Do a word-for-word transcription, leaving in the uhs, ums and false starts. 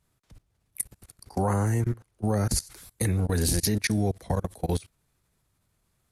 Grime, rust, and residual particles